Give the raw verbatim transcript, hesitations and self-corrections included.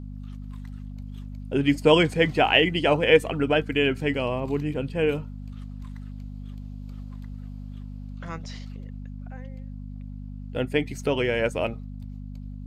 Also die Story fängt ja eigentlich auch erst an, sobald wir den Empfänger haben und nicht Antenne. Antenne. Dann fängt die Story ja erst an.